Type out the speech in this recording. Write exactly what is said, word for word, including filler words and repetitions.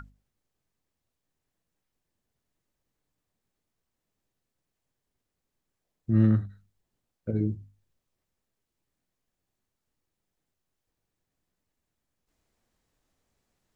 امم. ايوه.